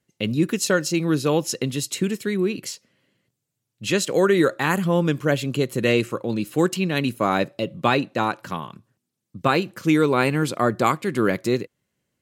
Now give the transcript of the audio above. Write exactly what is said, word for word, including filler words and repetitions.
and you could start seeing results in just two to three weeks. Just order your at-home impression kit today for only fourteen ninety-five at Byte dot com. Byte clear liners are doctor-directed,